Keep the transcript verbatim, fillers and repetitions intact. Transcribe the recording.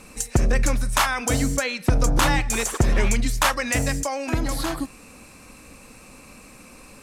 There comes a time where you fade to the blackness, and when you staring at that phone in your